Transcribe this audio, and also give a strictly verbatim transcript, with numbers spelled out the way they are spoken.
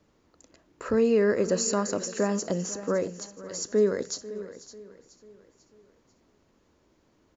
Prayer is a source of strength and spirit. spirit.